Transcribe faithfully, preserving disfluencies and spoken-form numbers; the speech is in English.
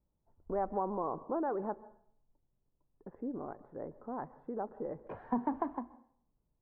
We have one more. Well, no, we have a few more, actually. Christ, she loves you.